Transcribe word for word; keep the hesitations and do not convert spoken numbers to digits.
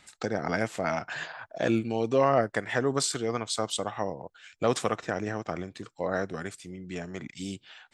تتريق عليا. فالموضوع كان حلو، بس الرياضة نفسها بصراحة لو اتفرجتي عليها وتعلمتي القواعد وعرفتي مين بيعمل ايه